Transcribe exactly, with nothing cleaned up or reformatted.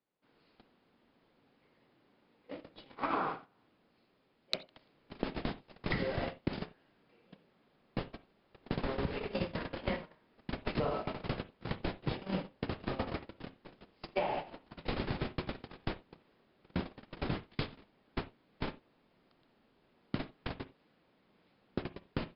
Good job. Six. Good. Fifteen on camera. Look. Stay.